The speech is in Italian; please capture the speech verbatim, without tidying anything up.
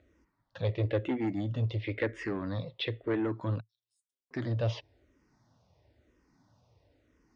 Tra i tentativi di identificazione c'è quello con Aristotele da sé.